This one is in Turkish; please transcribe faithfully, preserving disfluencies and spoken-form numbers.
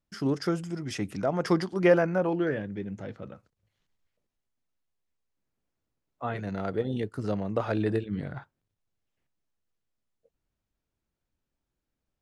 Konuşulur, çözülür bir şekilde ama çocuklu gelenler oluyor yani benim tayfadan. Aynen abi, en yakın zamanda halledelim ya.